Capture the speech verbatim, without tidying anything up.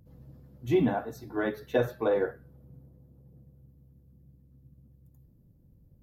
Gina is a great chess player.